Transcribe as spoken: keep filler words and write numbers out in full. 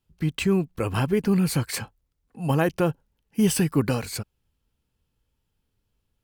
पिठ्युँ प्रभावित हुन सक्छ। मलाई त यसैको डर छ।